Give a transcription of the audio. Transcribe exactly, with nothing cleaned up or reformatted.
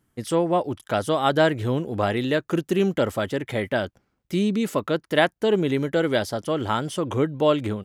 चो वा उदकाचो आदार घेवन उबारिल्ल्या कृत्रीम टर्फाचेर खेळटात, तीयबी फकत त्र्यात्तर मिमी व्यासाचो ल्हानसो घट बॉल घेवन.